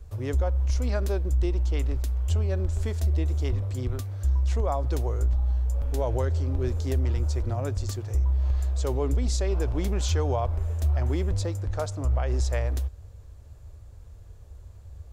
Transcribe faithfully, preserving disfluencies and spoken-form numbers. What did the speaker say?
We have got three hundred dedicated, three hundred fifty dedicated people throughout the world who are working with gear milling technology today. So when we say that we will show up and we will take the customer by his hand,